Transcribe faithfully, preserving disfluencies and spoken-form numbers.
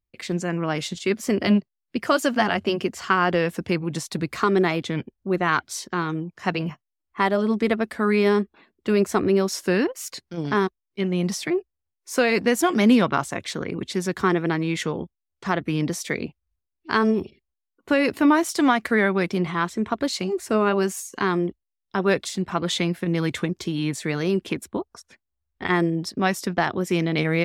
connections and relationships. And, and because of that, I think it's harder for people just to become an agent without um, having had a little bit of a career doing something else first mm. um, in the industry. So there's not many of us actually, which is a kind of an unusual part of the industry. Um, for, for most of my career, I worked in-house in publishing. So I was um, I worked in publishing for nearly twenty years really in kids' books. And most of that was in an area